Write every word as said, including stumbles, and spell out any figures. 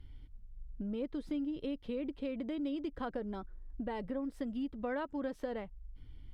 में तुसें गी एह् खेढ खेढदे नेईं दिक्खा करनां। बैकग्राउंड संगीत बड़ा पुरअसर ऐ!